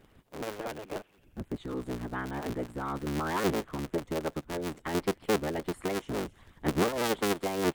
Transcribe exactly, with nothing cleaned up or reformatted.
Officials in Havana and exiles in Miami conflict over proposed anti-Cuba legislation, and more Asian gained